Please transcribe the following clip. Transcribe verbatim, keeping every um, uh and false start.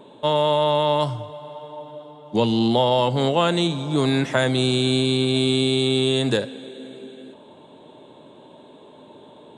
والله غني حميد.